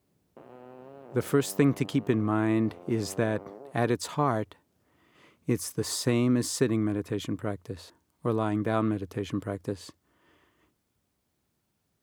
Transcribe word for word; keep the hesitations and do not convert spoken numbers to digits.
The first thing to keep in mind is that at its heart, it's the same as sitting meditation practice or lying down meditation practice.